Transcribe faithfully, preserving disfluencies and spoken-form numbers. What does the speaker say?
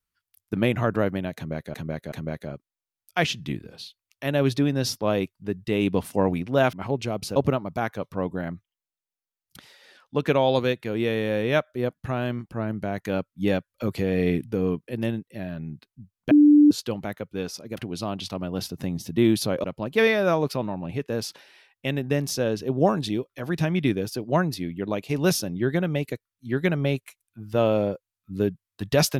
The main hard drive may not come back up, come back up, come back up. I should do this. And I was doing this like the day before we left. My whole job said, open up my backup program, look at all of it, go, yeah, yeah, yep, yep, prime, prime backup, yep, okay, though, and then, and back this, don't back up this. I got to, it was on just on my list of things to do. So I opened up like, yeah, yeah, that looks all normal. Hit this. And it then says, it warns you every time you do this, it warns you, you're like, hey, listen, you're going to make a, you're going to make the, the, the destination